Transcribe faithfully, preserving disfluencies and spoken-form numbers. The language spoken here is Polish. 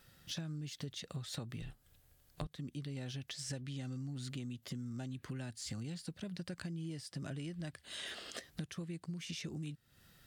Trzeba myśleć o sobie, o tym, ile ja rzeczy zabijam mózgiem i tym manipulacją. Ja, to prawda, taka nie jestem, ale jednak no, człowiek musi się umieć